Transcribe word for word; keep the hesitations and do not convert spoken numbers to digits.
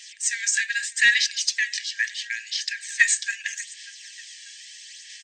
Beziehungsweise das zähle ich nicht wirklich, weil ich will nicht fest anlegen.